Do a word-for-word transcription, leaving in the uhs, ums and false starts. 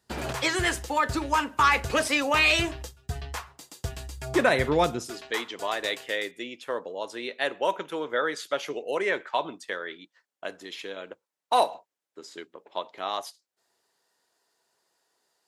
Isn't this four two one five Pussy Way? G'day everyone, this is B Javide, aka The Terrible Aussie, and welcome to a very special audio commentary edition of the Super Podcast.